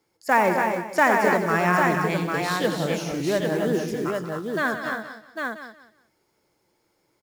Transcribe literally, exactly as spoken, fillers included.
在在这个玛雅里面也适合许愿的日子嘛。那那